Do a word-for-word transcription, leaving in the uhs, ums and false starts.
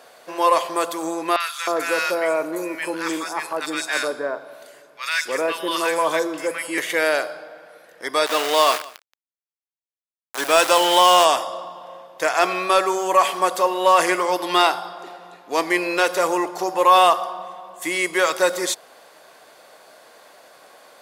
ورحمته ما زكى منكم من أحد أبدا ولكن الله يزكي يشاء. عباد الله عباد الله تأملوا رحمة الله العظمى ومنته الكبرى في بعثة